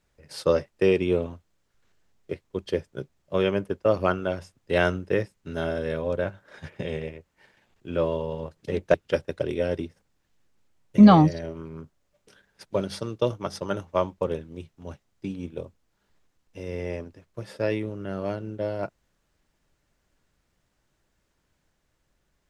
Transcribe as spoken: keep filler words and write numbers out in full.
Soda Stereo, escuché, obviamente todas bandas de antes, nada de ahora. Eh, los eh, escuchaste Caligaris. No, Em, bueno, son todos más o menos van por el mismo estilo. Em, después hay una banda